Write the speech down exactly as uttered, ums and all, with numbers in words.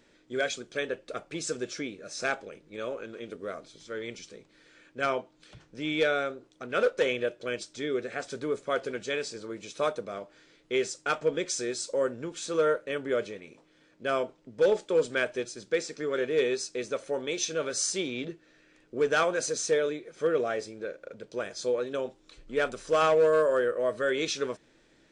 You actually plant a, a piece of the tree, a sapling, you know, in, in the ground. So it's very interesting. Now, the um, another thing that plants do, it has to do with parthenogenesis that we just talked about, is apomixis or nuclear embryogeny. Now, both those methods is basically what it is, is the formation of a seed without necessarily fertilizing the, the plant. So, you know, you have the flower or, or a variation of a